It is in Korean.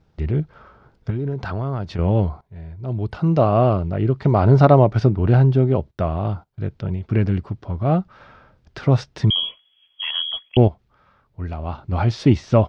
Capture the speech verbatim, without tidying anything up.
여기는 당황하죠. 예, 나 못한다. 나 이렇게 많은 사람 앞에서 노래한 적이 없다. 그랬더니 브래들리 쿠퍼가 트러스트 미 올라와. 너 할 수 있어.